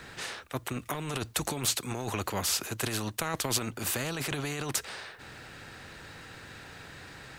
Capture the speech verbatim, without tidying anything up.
dat een andere toekomst mogelijk was. Het resultaat was een veiligere wereld